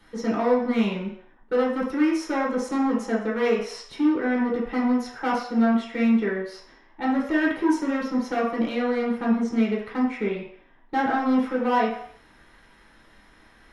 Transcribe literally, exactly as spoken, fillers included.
is an old name, but of the three sole descendants of the race, two earn the dependence crust among strangers, and the third considers himself an alien from his native country, not only for life,